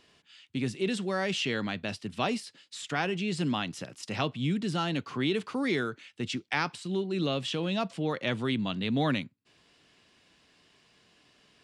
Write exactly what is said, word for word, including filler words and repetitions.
because it is where I share my best advice, strategies, and mindsets to help you design a creative career that you absolutely love showing up for every Monday morning.